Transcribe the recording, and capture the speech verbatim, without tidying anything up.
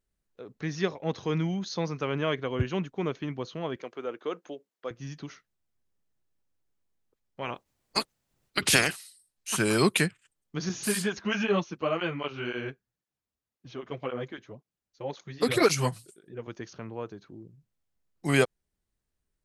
euh, plaisir entre nous sans intervenir avec la religion. Du coup, on a fait une boisson avec un peu d'alcool pour pas qu'ils y touchent. Voilà. O- Ok, c'est ok. Mais c'est c'est l'idée de Squeezie, hein, c'est pas la mienne. Moi, j'ai j'ai aucun problème avec eux, tu vois. C'est vraiment Squeezie, il Ok, a, ouais, je vois. il a voté extrême droite et tout. Oui,